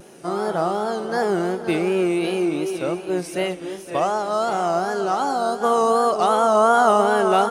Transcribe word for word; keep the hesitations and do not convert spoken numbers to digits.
हमारा नबी सबसे बाला वो आला